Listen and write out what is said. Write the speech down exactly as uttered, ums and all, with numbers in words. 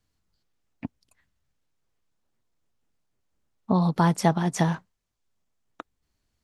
어, 맞아, 맞아.